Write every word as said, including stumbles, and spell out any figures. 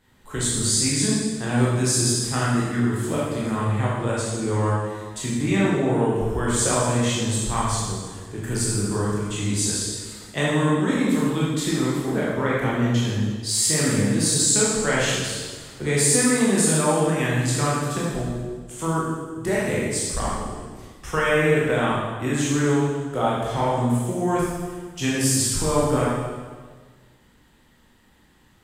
Christmas season, and I hope this is a time that you're reflecting on how blessed we are to be in a world where salvation is possible because of the birth of Jesus. And we're reading from Luke two, and before that break I mentioned Simeon. This is so precious. Okay, Simeon is an old man. He's gone to the temple for decades probably. Prayed about Israel, God called him forth. Genesis twelve, God